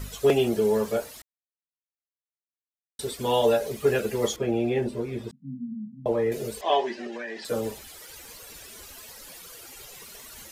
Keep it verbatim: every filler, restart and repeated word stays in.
swinging door, but so small that we couldn't have the door swinging in, so we used the hallway. It was always in the way, so